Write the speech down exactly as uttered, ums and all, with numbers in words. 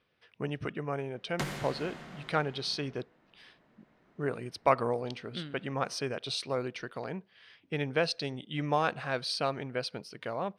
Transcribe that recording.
when you put your money in a term deposit, you kind of just see that really it's bugger all interest, mm. but you might see that just slowly trickle in. In investing, you might have some investments that go up